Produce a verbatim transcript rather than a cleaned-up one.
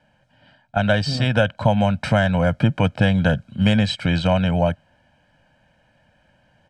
And I mm. see that common trend where people think that ministry is only what